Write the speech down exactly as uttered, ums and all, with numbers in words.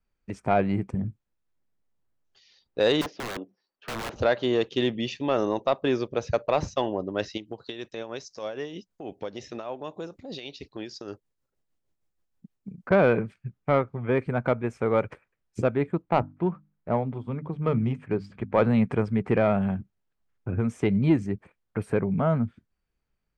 Está ali, tá? É isso, mano. Tipo, mostrar que aquele bicho, mano, não tá preso pra ser atração, mano, mas sim porque ele tem uma história e, pô, pode ensinar alguma coisa pra gente com isso, né? Cara, pra ver aqui na cabeça agora. Sabia que o tatu é um dos únicos mamíferos que podem transmitir a hanseníase para o ser humano?